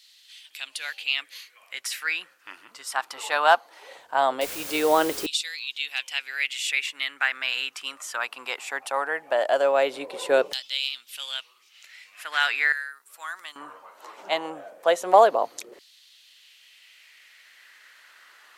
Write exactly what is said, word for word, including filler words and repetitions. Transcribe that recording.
Come to our camp. It's free. Mm-hmm. Just have to show up. Um, if you do want a t-shirt, you do have to have your registration in by May eighteenth so I can get shirts ordered. But otherwise, you can show up that day and fill up, fill out your form and and play some volleyball.